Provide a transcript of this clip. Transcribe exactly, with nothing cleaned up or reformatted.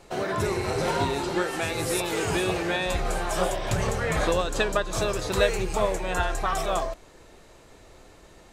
What it do? Yeah, it's Grip Magazine in the building, man. So uh, tell me about your celebrity bowl, man, how it pops off.